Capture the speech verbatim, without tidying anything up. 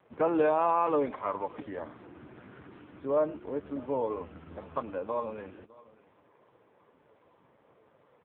Kalla lo yang harbok siang. Cuman, wes tu bol, kan pandai doang ni.